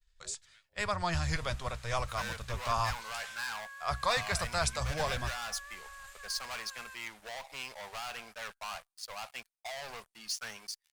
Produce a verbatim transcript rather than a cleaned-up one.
Ei varmaan ihan hirveän tuoretta jalkaa, mutta tota, kaikesta tästä huolimatta. Somebody's going to be walking or riding their bike. So I think all of these things